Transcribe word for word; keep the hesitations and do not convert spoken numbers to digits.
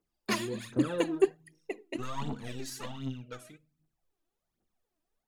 Americana? Não, eles são da Finlândia.